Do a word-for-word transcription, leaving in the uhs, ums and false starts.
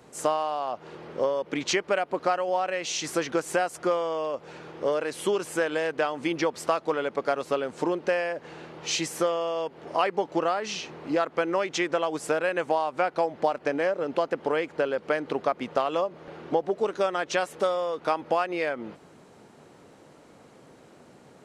Sa priceperea pe care o are și să-și găsească resursele de a învinge obstacolele pe care o să le înfrunte și să aibă curaj, iar pe noi, cei de la U S R, ne va avea ca un partener în toate proiectele pentru capitală. Mă bucur că în această campanie